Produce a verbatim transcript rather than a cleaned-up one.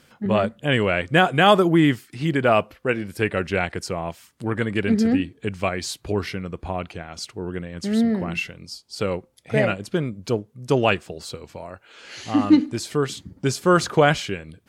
Mm-hmm. But anyway, now now that we've heated up, ready to take our jackets off, we're going to get into mm-hmm. the advice portion of the podcast where we're going to answer mm. some questions. So, Great. Hannah, it's been del- delightful so far. Um, this first this first question